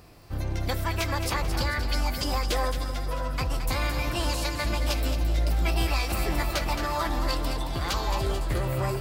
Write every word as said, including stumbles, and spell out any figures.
The for them a chat can't be a fear dog. A determination to make it. If me the lights, enough for them one make it.